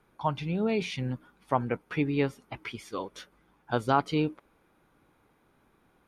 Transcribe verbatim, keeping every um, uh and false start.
Continuation from the previous episode, Hazzati